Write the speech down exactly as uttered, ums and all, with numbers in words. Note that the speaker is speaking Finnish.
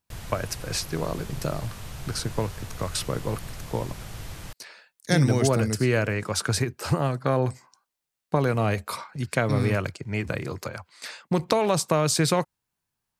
Fight-festivaali, mitä on. Oliko se kolmekymmentäkaksi vai kolmekymmentäkolme? En muista vuodet nyt. Vierii, koska siitä alkaa olla paljon aikaa. Ikävä mm. vieläkin niitä iltoja. Mutta tollaista olisi siis